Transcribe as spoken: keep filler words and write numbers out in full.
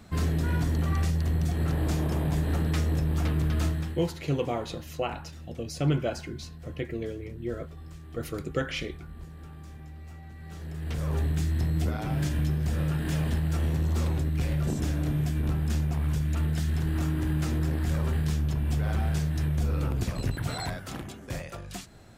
Most kilobars are flat, although some investors, particularly in Europe, prefer the brick shape.